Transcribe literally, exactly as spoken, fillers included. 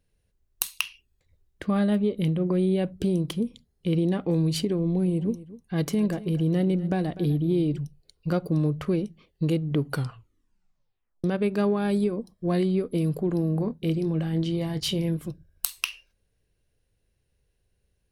Twalabye endogoyi ya pinki erina omukira omweru ate nga erina n'ebbala eryeru nga ku mutwe ng'edduka. Emabega waayo waliyo enkulungo eri mu langi ya kyenvu.